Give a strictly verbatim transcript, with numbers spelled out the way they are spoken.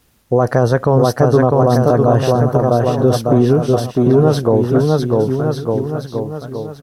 La casa consta d'una planta baixa, dos pisos i unes golfes.